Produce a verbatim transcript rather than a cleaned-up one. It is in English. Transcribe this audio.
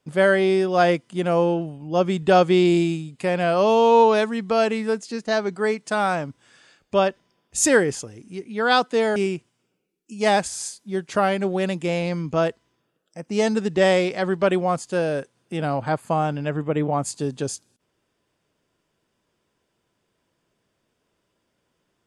very like, you know, lovey-dovey kind of, oh, everybody, let's just have a great time. But seriously, you're out there. Yes, you're trying to win a game, but at the end of the day, everybody wants to, you know, have fun, and everybody wants to just